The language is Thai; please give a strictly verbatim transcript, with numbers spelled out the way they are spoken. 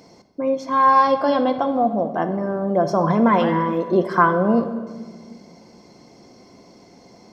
ไม่ใช่ ก็ยังไม่ต้องโมโห แป๊บหนึ่ง เดี๋ยวส่งให้ใหม่ไง อีกครั้ง